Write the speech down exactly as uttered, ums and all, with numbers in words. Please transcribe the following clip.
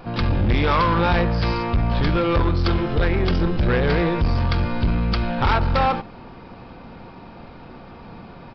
Neon lights to the lonesome plains and prairies. I thought